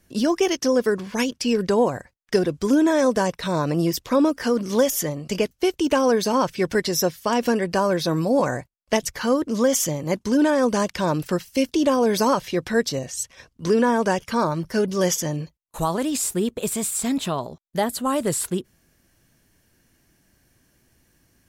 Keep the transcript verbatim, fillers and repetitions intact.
you'll get it delivered right to your door. Go to Blue Nile dot com and use promo code LISTEN to get fifty dollars off your purchase of five hundred dollars or more. That's code LISTEN at Blue Nile dot com for fifty dollars off your purchase. Blue Nile dot com, code LISTEN. Quality sleep is essential. That's why the Sleep...